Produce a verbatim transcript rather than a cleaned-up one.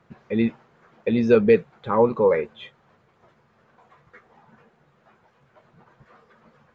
Elizabethtown College.